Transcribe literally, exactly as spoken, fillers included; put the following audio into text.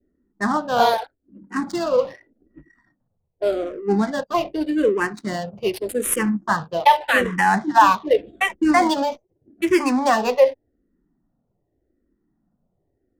然后呢，他就呃，我们的态度就是完全可以说是相反的，相反的是吧？对。那那你们就是你们两个的